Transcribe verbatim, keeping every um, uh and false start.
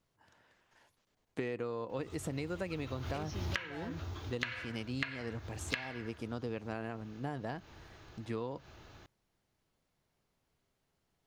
Pero oh, esa anécdota que me contabas de la ingeniería, de los parciales, de que no te perdonaban nada, yo